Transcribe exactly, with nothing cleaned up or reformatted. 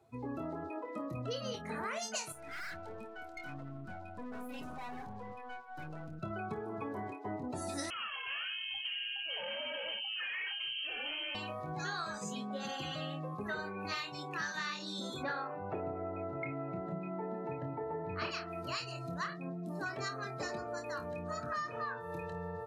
リリーかわいいですか？お世話のどうしてそんなにかわいいの？あら、嫌ですわ。そんな本当のこと。ほほほ。